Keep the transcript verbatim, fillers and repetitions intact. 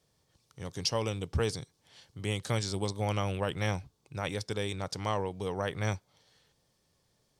You know, controlling the present, being conscious of what's going on right now. Not yesterday, not tomorrow, but right now.